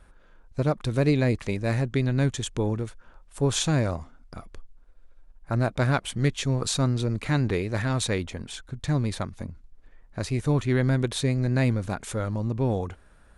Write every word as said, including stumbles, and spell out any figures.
that up to very lately there had been a notice board of "For Sale" up, and that perhaps Mitchell, Sons and Candy, the house agents, could tell me something, as he thought he remembered seeing the name of that firm on the board.